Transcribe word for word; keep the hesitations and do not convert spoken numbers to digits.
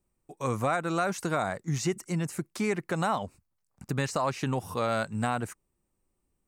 Waarde luisteraar, u zit in het verkeerde kanaal. Tenminste, als je nog uh, na de